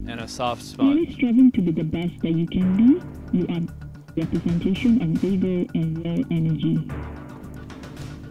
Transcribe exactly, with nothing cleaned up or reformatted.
and a soft spot. You're striving to be the best that you can be. You are representation of vigor and rare energy.